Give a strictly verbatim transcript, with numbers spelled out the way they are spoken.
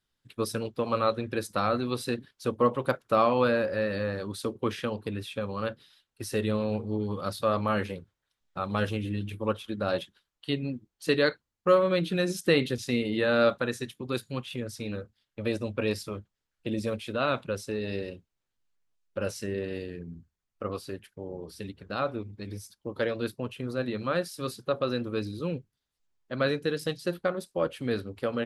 que você não toma nada emprestado e você, seu próprio capital é, é é o seu colchão, que eles chamam, né? Que seriam o, a sua margem, a margem de, de volatilidade, que seria provavelmente inexistente, assim, ia aparecer tipo dois pontinhos, assim, né? Em vez de um preço que eles iam te dar para ser, para ser, para você, tipo, ser liquidado, eles colocariam dois pontinhos ali. Mas se você está fazendo vezes um, é mais interessante você ficar no spot mesmo, que é o